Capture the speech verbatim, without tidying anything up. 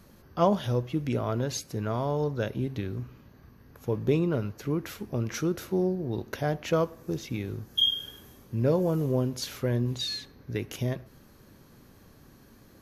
I'll help you be honest in all that you do, for being untruthful, untruthful will catch up with you. No one wants friends they can't